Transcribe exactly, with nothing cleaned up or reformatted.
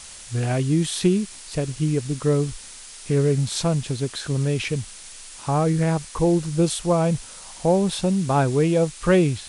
"There you see," said he of the Grove, hearing Sancho's exclamation, "how you have called this wine wholesome by way of praise.